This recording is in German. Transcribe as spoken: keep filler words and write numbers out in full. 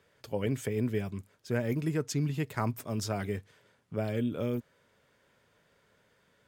treuen Fan werden. Das wäre eigentlich eine ziemliche Kampfansage, weil äh,